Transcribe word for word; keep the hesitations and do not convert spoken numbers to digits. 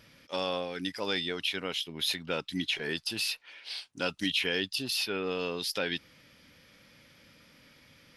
А, Николай, я очень рад, что вы всегда отмечаетесь, отмечаетесь, э, ставите